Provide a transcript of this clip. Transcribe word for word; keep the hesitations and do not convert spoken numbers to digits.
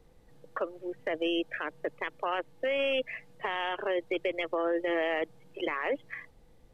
Comme vous savez, trente septembre passé, par des bénévoles du village.